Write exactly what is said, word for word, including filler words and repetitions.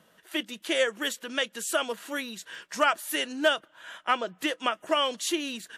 fifty carat wrist to make the summer freeze. Drop sitting up, I'ma dip my chrome cheese.